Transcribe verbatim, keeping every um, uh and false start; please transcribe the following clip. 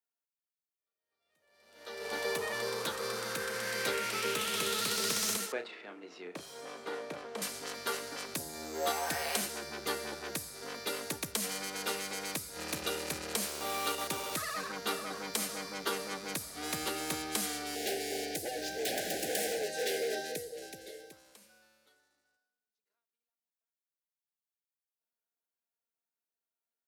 Pourquoi tu fermes les yeux ?